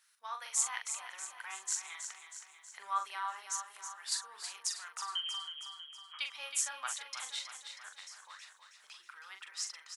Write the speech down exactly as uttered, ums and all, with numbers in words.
While they sat together in the grandstand, and while the eyes of former schoolmates were upon him, she paid so much attention to her report that he grew interested.